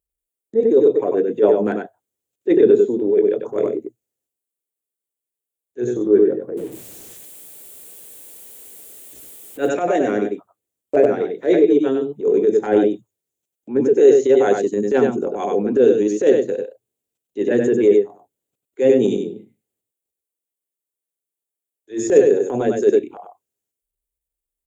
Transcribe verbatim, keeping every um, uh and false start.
那个会跑得比较慢，这个的速度会比较快一点，这速度会比较快一点。那差在哪里？在哪里？还有一个地方有一个差异。我们这个写法写成这样子的话，我们的 reset 写在这边，跟你 reset 放在这里哈，